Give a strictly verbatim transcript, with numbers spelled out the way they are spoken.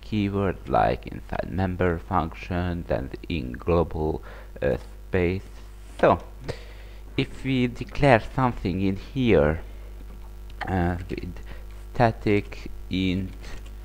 keyword like inside member function, then in global uh, space. So if we declare something in here uh, with static int